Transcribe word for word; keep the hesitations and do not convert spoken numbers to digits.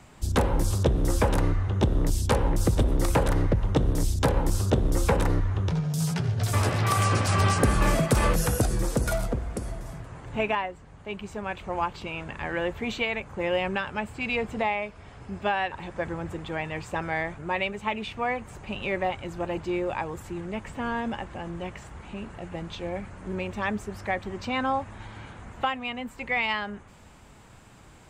Hey guys, thank you so much for watching. I really appreciate it. Clearly I'm not in my studio today, but I hope everyone's enjoying their summer. My name is Heidi Schwartz. Paint Your Event is what I do. I will see you next time at the next paint adventure. In the meantime, subscribe to the channel. Find me on Instagram.